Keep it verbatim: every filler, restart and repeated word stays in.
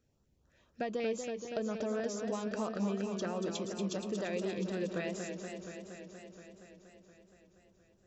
But there is a notorious one called amazing gel, which is injected directly into the breast.